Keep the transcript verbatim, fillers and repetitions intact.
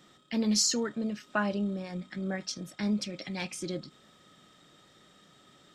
and an assortment of fighting men and merchants entered and exited.